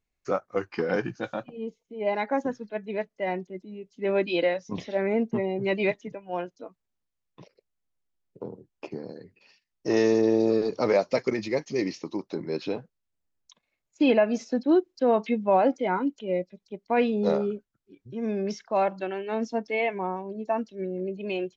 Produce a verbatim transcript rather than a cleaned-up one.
Sa okay. Sì, sì, è una cosa super divertente, ti ti devo dire, sinceramente mi ha divertito molto. Okay. Ehm, vabbè, Attacco dei Giganti l'hai visto tutto invece? Sì, l'ho visto tutto più volte anche, perché Ah. poi i Mh-mh. io mi scordo, non non so te, ma ogni tanto mi mi dimentico.